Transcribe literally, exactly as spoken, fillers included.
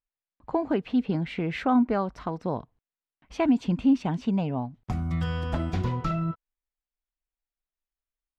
工会批评是双标操作。下面请听详细内容。